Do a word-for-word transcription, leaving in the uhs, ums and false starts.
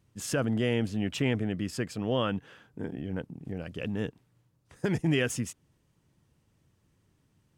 seven games and you're champion to be six and one, you're not you're not getting in. I mean, the S E C